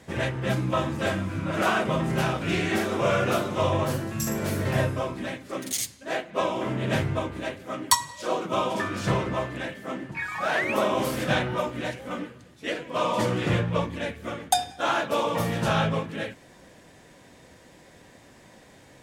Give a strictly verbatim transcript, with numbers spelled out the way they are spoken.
Let them bones them, but I won't now hear the word of the Lord. Let bone connect from that bone, let bone connect from shoulder bone, shoulder bone connect from backbone, backbone connect from hip bone, hip bone connect from thigh bone, thigh bone connect.